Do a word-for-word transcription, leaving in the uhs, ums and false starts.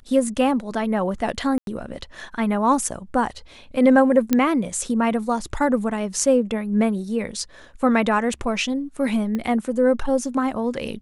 He has gambled, I know, without telling you of it. I know also, but, in a moment of madness, he might have lost part of what I have saved during many years, for my daughter's portion, for him, and for the repose of my old age.